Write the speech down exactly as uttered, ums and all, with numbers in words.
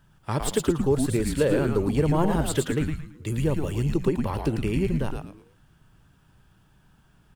Obstacle course ரேஸ்ல அந்த உயரமான ஆப்ஸ்டக்கிளை திவ்யா பயந்து போய் பார்த்துக்கிட்டே இருந்தா.